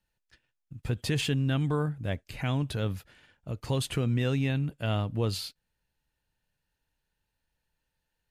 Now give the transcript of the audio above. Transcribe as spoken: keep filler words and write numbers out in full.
petition number, that count of uh, close to a million, uh, was